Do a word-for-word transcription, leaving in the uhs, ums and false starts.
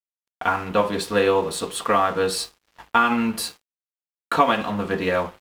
and obviously all the subscribers, and comment on the video.